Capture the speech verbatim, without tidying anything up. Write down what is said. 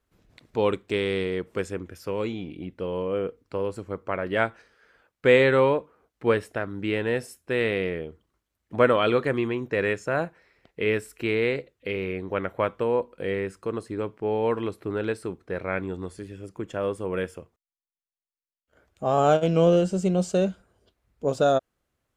porque pues empezó y, y todo, todo se fue para allá. Pero pues también este, bueno, algo que a mí me interesa es que eh, en Guanajuato es conocido por los túneles subterráneos. No sé si has escuchado sobre eso. Ay, no, de eso sí no sé. O sea,